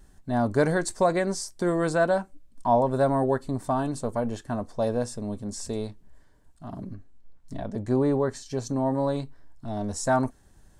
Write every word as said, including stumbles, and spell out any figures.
Now, Goodhertz plugins through Rosetta, all of them are working fine. So if I just kind of play this and we can see, um, yeah, the G U I works just normally. Uh, the sound